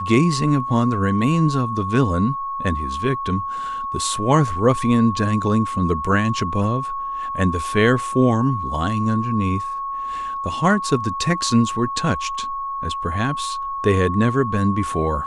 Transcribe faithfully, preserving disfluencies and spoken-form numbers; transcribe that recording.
Gazing upon the remains of the villain and his victim, the swarth ruffian dangling from the branch above, and the fair form lying underneath, the hearts of the Texans were touched, as perhaps they had never been before.